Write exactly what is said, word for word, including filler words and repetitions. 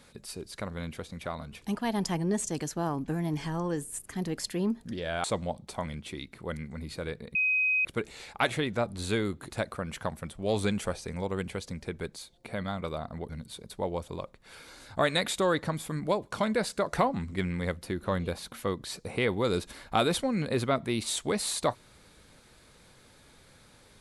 It's it's kind of an interesting challenge. And quite antagonistic as well. Burn in hell is kind of extreme. Yeah, somewhat tongue-in-cheek when, when he said it. But actually, that Zug TechCrunch conference was interesting. A lot of interesting tidbits came out of that, and it's it's well worth a look. All right, next story comes from, well, Coindesk dot com, given we have two Coindesk folks here with us. Uh, this one is about the Swiss stock